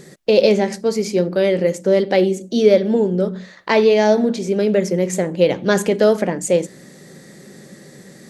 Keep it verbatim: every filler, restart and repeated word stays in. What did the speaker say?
eh, esa exposición con el resto del país y del mundo, ha llegado muchísima inversión extranjera, más que todo francesa.